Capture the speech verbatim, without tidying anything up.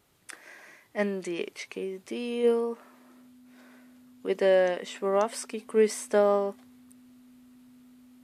and the H K deal with a Swarovski crystal.